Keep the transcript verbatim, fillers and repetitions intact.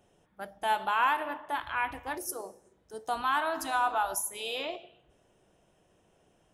वत्ता बार वत्ता आठ करशो तो तमारो जवाब आवशे